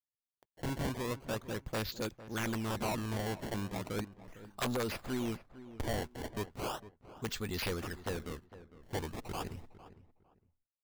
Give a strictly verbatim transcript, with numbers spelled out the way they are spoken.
Sometimes it looks like they placed a random robot mold in the of those three polls. Which would you say was your favorite poll of the day?